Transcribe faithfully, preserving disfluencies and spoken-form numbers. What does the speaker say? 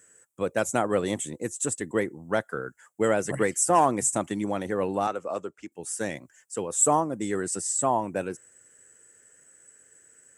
but that's not really interesting. It's just a great record. Whereas a great song is something you want to hear a lot of other people sing. So a song of the year is a song that is